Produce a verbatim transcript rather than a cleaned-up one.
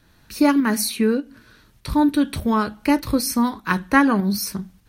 Pierre Massieu, trente-trois, quatre cents à Talence